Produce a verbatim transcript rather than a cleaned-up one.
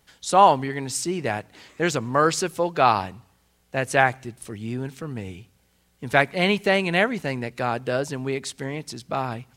Psalm, you're going to see that. There's a merciful God that's acted for you and for me. In fact, anything and everything that God does and we experience is by